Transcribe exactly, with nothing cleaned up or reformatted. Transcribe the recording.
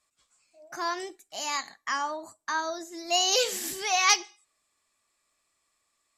Kommt er auch aus Levverk?